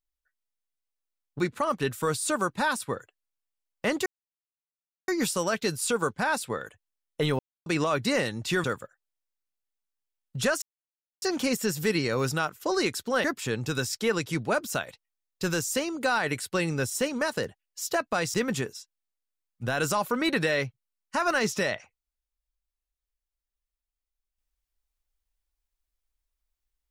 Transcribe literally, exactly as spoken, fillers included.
We prompted for a server password. Enter your selected server password, and you'll be logged in to your server. Just in case this video is not fully explained, description to the ScalyCube website, to the same guide explaining the same method, step-by-step images. That is all from me today. Have a nice day.